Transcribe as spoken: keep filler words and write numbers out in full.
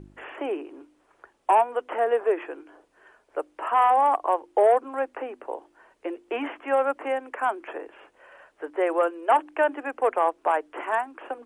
seen on the television the power of ordinary people in East European countries, that they were not going to be put off by tanks and